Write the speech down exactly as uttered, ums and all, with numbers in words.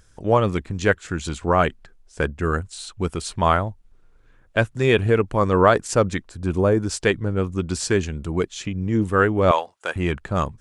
"One of the conjectures is right," said Durrance, with a smile. Ethne had hit upon the right subject to delay the statement of the decision to which she knew very well that he had come.